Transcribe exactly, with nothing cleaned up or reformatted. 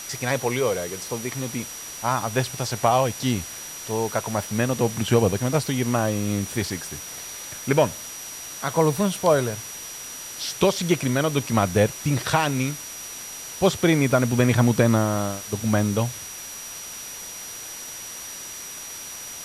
ξεκινάει πολύ ωραία γιατί στο δείχνει ότι α, δες που θα σε πάω εκεί. Το κακομαθημένο, το πλουσιόπεδο. Και μετά στο γυρνάει τριακόσια εξήντα. Λοιπόν. Ακολουθούν spoiler. Στο συγκεκριμένο ντοκιμαντέρ την χάνει. Πώς πριν ήταν που δεν είχαμε ούτε ένα ντοκουμέντο.